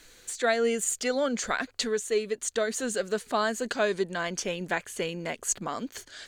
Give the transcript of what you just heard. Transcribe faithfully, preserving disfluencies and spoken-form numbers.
Australia is still on track to receive its doses of the Pfizer COVID nineteen vaccine next month.